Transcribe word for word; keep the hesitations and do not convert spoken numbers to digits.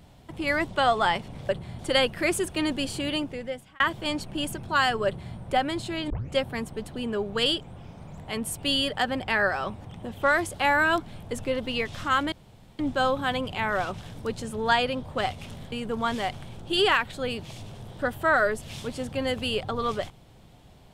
Up here with Bow Life. Today Chris is going to be shooting through this half inch piece of plywood, demonstrating the difference between the weight and speed of an arrow. The first arrow is going to be your common bow hunting arrow, which is light and quick. The one that he actually prefers, which is going to be a little bit